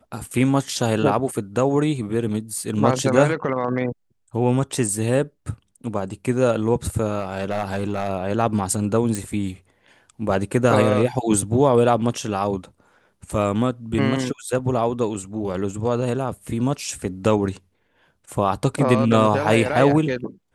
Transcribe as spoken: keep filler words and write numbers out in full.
في ماتش هيلعبوا في الدوري بيراميدز مع الماتش ده. الزمالك ولا مع مين؟ هو ماتش الذهاب، وبعد كده اللي هو في هيلع- هيلع- هيلعب مع سان داونز فيه، وبعد كده اه. هيريحوا اسبوع ويلعب ماتش العودة. فما بين ماتش امم. الذهاب والعودة اسبوع، الاسبوع ده هيلعب فيه ماتش في الدوري. فاعتقد اه، ده انه متهيألي هيريح هيحاول. كده.